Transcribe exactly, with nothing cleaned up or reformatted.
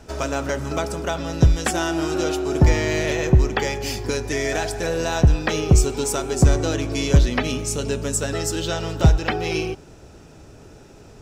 Palavras não bastam pra minimizar, meu Deus, porquê? Porquê que tiraste lá de mim? Só tu sabes a dor que hoje em mim, só de pensar nisso já não tá a dormir.